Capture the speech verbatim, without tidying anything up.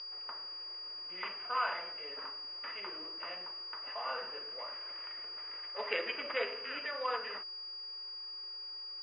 B prime is two and positive one. Okay, we can take either one of these